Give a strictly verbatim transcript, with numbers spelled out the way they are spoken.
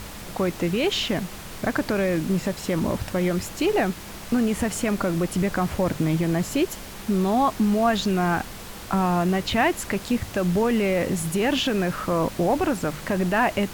какой-то вещи, да, которая не совсем в твоем стиле, ну, не совсем как бы тебе комфортно ее носить, но можно э, начать с каких-то более сдержанных э, образов, когда эта